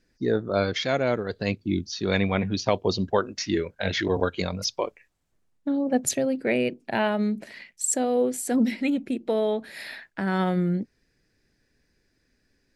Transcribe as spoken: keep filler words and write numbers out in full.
give a shout out or a thank you to anyone whose help was important to you as you were working on this book. Oh, that's really great. Um, so, so many people, um,